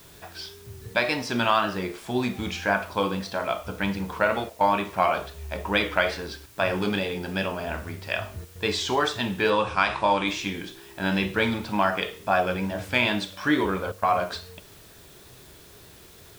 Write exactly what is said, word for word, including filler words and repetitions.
Beckett Simonon is a fully bootstrapped clothing startup that brings incredible quality product at great prices by eliminating the middleman of retail. They source and build high quality shoes, and then they bring them to market by letting their fans pre-order their products